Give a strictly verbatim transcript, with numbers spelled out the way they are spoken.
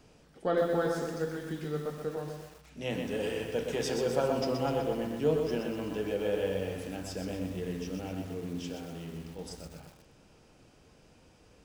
Quale può essere il sacrificio da parte vostra? Niente, perché se vuoi fare un giornale come il Diogene non devi avere finanziamenti regionali, provinciali o statali.